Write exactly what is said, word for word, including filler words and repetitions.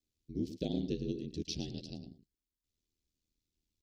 Move down the hill into Chinatown.